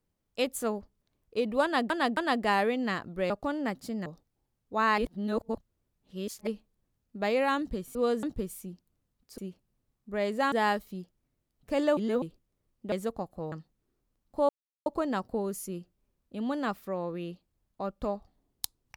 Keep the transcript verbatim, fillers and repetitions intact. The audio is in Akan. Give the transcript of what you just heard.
Etew, edua na Ghana gare na brɛ kon na kyi na bo. Wa noko, histe, bayira mpesi, woza mpesi, tusi, breza zafi, kele wile, doze kokon. Koko na kose, imu na frowe, oto.